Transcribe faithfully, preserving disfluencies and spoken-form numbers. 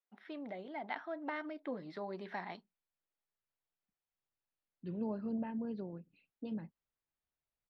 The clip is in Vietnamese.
Phim đấy là đã hơn ba mươi tuổi rồi thì phải. Đúng rồi, hơn ba mươi rồi. Nhưng mà